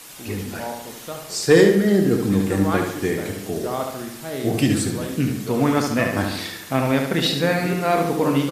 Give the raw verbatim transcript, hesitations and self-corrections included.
現代、生命力の現代って結構大きいですよね、うん、と思いますね、はい、あのやっぱり自然があるところに